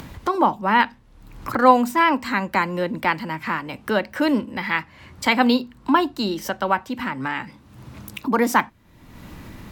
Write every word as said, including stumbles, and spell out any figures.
ต้องบอกว่าโครงสร้างทางการเงินการธนาคารเนี่ยเกิดขึ้นนะคะใช้คำนี้ไม่กี่ศตวรรษที่ผ่านมาบริษัท